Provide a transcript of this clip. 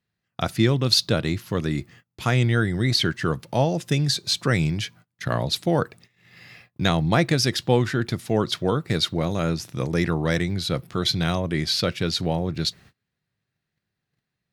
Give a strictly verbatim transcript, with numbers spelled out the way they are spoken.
a field of study for the pioneering researcher of all things strange, Charles Fort. Now, Micah's exposure to Fort's work, as well as the later writings of personalities such as zoologist